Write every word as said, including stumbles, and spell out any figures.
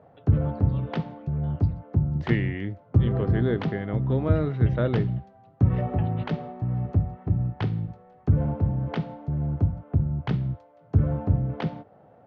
Sí, imposible, el que no coma se sale.